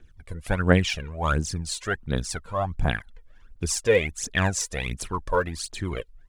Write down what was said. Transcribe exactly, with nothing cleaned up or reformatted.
The Confederation was in strictness a compact. The states, as states, were parties to it.